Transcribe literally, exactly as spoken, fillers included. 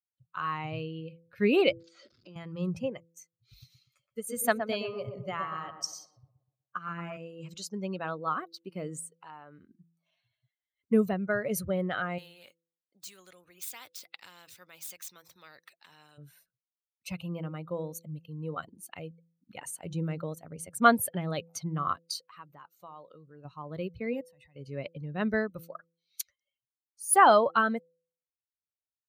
I create it and maintain it. This is something that I have just been thinking about a lot because um, November is when I do a little reset uh, for my six-month mark of checking in on my goals and making new ones. I Yes, I do my goals every six months, and I like to not have that fall over the holiday period, so I try to do it in November before. So um,